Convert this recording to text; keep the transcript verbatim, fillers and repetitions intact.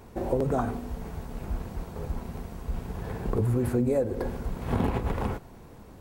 all the time. But if we forget it,